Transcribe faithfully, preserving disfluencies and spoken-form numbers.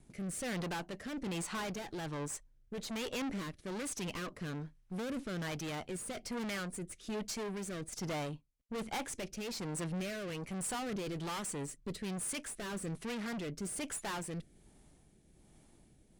concerned about the company's high debt levels, which may impact the listing outcome, Vodafone Idea is set to announce its Q two results today, with expectations of narrowing consolidated losses between six thousand three hundred to six thousand